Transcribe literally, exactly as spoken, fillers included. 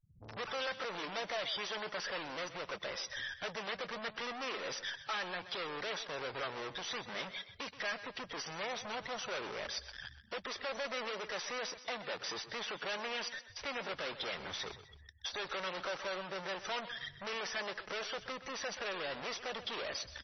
για πολλά προβλήματα αρχίζουν οι πασχαλινές διακοπές. Αντιμέτωποι με πλημμύρες, αλλά και ουρές στο αεροδρόμιο του Σίδνεϊ, οι κάτοικοι της Νέας Νότιας Ουαλίας επισπεύδονται διαδικασίες ένταξης της Ουκρανίας στην Ευρωπαϊκή Ένωση. Στο Οικονομικό Φόρουμ των Δελφών μίλησαν εκπρόσωποι της Αυστραλιανής Παροικίας,